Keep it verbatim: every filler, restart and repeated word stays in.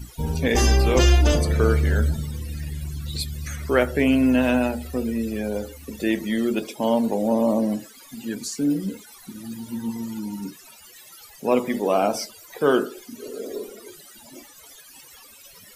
Okay, what's up? It's Kurt here. Just prepping uh, for the, uh, the debut of the Tom DeLonge Gibson. Ooh. A lot of people ask, Kurt, uh,